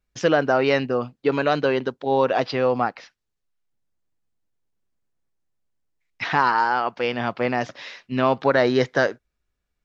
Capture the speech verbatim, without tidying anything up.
Se lo anda viendo. Yo me lo ando viendo por H B O Max. Ah, apenas, apenas. No, por ahí está.